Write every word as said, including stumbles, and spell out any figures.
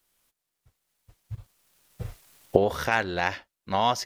Ojalá. No, sí